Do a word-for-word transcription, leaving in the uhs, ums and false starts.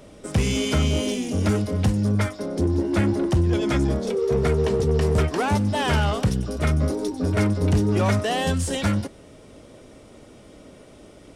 Right now, you're dancing.